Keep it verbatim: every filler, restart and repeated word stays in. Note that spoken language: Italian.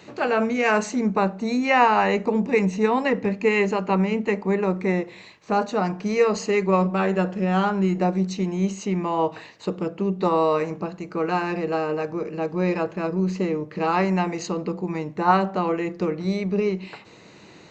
Tutta la mia simpatia e comprensione perché è esattamente quello che faccio anch'io, seguo ormai da tre anni da vicinissimo, soprattutto in particolare la, la gu- la guerra tra Russia e Ucraina, mi sono documentata, ho letto libri